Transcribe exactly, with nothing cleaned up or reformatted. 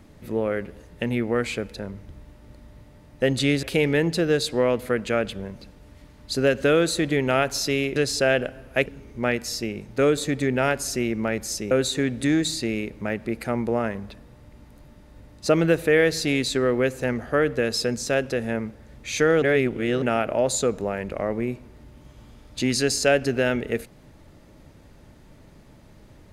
Lord, and he worshiped him. Then Jesus came into this world for judgment, so that those who do not see, Jesus said, I might see. Those who do not see might see. Those who do see might become blind. Some of the Pharisees who were with him heard this and said to him, surely we are not also blind, are we? Jesus said to them, if